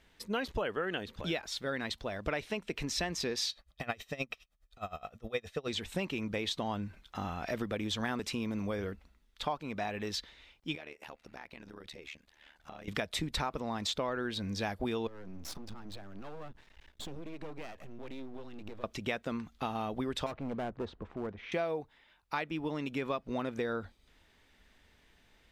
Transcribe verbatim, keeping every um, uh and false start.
Nice player, very nice player. Yes, very nice player. But I think the consensus, and I think uh, the way the Phillies are thinking based on uh, everybody who's around the team and the way they're talking about it is you got to help the back end of the rotation. Uh, you've got two top-of-the-line starters and Zach Wheeler and sometimes Aaron Nola. So who do you go get, and what are you willing to give up to get them? Uh, we were talking about this before the show. I'd be willing to give up one of their